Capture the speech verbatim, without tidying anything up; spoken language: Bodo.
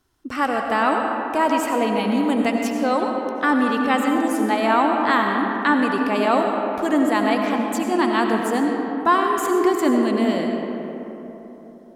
भारताव गारि सालायनायनि मोन्दांथिखौ आमेरिकाजों रुजुनायाव आं आमेरिकायाव फोरोंजानाय खान्थिगोनां आदबजों बांसिन गोजोन मोनो।